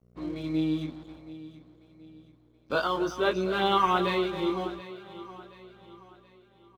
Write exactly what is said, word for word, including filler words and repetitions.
فأرسلنا عليهم